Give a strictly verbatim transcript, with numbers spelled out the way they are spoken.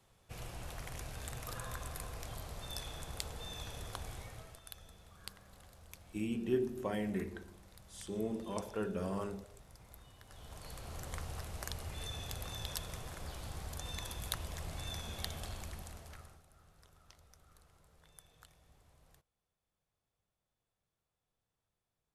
He did find it soon after dawn.